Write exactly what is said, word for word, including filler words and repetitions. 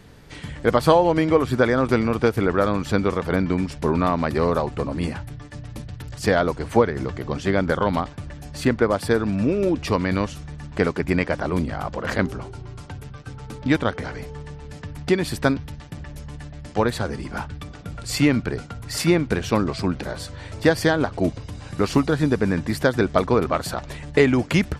El pasado domingo los italianos del norte celebraron sendos referéndums por una mayor autonomía. Sea lo que fuere, lo que consigan de Roma siempre va a ser mucho menos que lo que tiene Cataluña, por ejemplo. Y otra clave. ¿Quiénes están por esa deriva? Siempre, siempre son los ultras, ya sean la C U P, los ultras independentistas del palco del Barça, el U K I P